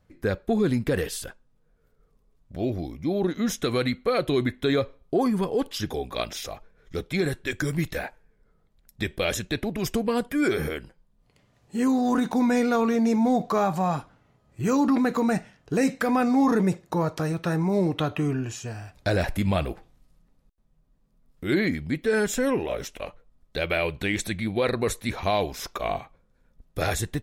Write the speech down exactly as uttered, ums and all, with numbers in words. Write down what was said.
pitää puhelin kädessä. Puhuin juuri ystäväni päätoimittaja Oiva Otsikon kanssa, ja tiedättekö mitä? Te pääsette tutustumaan työhön. Juuri kun meillä oli niin mukavaa. Joudummeko me leikkaamaan nurmikkoa tai jotain muuta tylsää? Älähti Manu. Ei mitään sellaista. Tämä on teistäkin varmasti hauskaa. Pääsette